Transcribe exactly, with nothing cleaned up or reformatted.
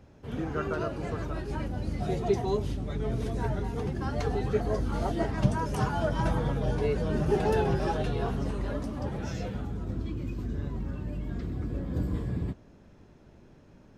तीन घंटा का दो सौ सिक्सटी फोर सिक्सटी फोर